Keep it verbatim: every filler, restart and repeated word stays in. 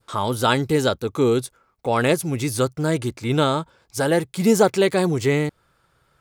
हांव जाण्टें जातकच कोणेंच म्हजी जतनाय घेतली ना जाल्यार कितें जातलें काय म्हजें?